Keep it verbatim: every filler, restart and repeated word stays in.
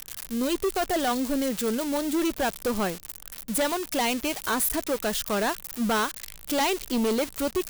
নৈতিকতা লঙ্ঘনের জন্য মঞ্জুরিপ্রাপ্ত হয়, যেমন ক্লায়েন্টের আস্থা প্রকাশ করা বা ক্লায়েন্ট ইমেলের প্রতিক্রিয়া